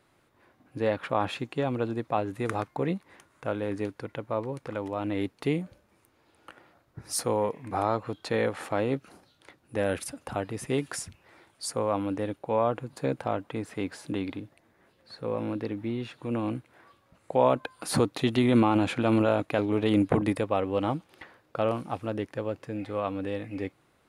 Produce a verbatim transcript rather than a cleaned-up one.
যে একশো আশিকে আমরা যদি পাঁচ দিয়ে ভাগ করি তাহলে যে উত্তরটা পাবো তাহলে ওয়ান এইট্টি। সো ভাগ হচ্ছে five, that's thirty six. So আমাদের কোয়াট হচ্ছে থার্টি সিক্স ডিগ্রি। সো আমাদের বিশ গুণন কোয়াট ছত্রিশ ডিগ্রি মান আসলে আমরা ক্যালকুলেটরে ইনপুট দিতে পারবো না, কারণ আপনারা দেখতে পাচ্ছেন যে আমাদের যে